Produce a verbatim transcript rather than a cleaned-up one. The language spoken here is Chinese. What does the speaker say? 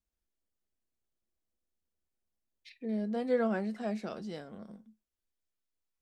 是，但这种还是太少见了。